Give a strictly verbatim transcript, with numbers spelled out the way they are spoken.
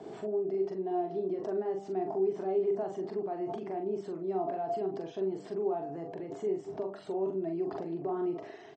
fundit në lindje të mesme ku Izraeli tha se trupat e tij kanë nisur një operacion të shënjëstruar dhe preciz toksor në jug të Libanit